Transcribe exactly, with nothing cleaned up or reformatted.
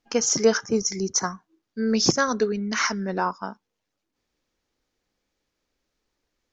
Akka sliɣ tizlit-a, mmektaɣ-d winna ḥemmleɣ.